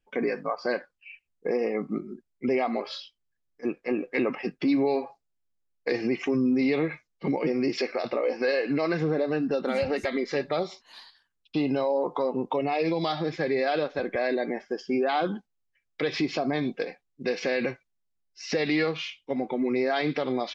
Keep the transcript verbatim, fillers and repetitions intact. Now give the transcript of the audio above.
queriendo hacer. Eh, digamos, el, el, el objetivo es difundir, como bien dices, a través de, no necesariamente a través de camisetas, sino con, con algo más de seriedad acerca de la necesidad precisamente de ser serios como comunidad internacional